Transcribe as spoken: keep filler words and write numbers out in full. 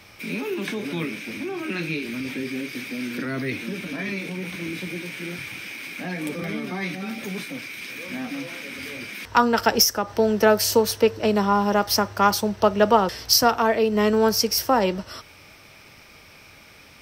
Yun, musukol. Ano man lagi? Grabe. Ang naka-iskapong drug suspect ay nahaharap sa kasong paglabag sa R A nine one six five